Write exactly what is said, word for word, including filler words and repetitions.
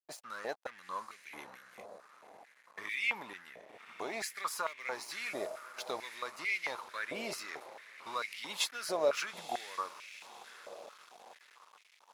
на это много времени. Римляне быстро сообразили, что во владениях паризиев логично заложить город.